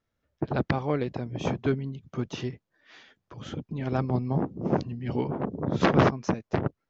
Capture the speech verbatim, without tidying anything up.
La parole est à Monsieur Dominique Potier, pour soutenir l'amendement numéro soixante-sept.